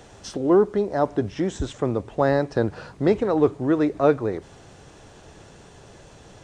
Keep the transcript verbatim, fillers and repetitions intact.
slurping out the juices from the plant and making it look really ugly.